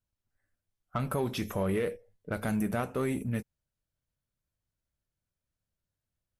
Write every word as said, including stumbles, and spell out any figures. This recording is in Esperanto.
Ankaŭ ĉi-foje la kandidatoj ne